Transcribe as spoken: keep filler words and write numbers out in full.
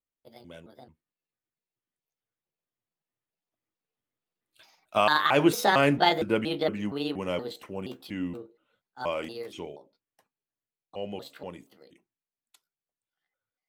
with him. Uh, I was signed by the W W E when I was twenty-two uh, years old, almost twenty-three.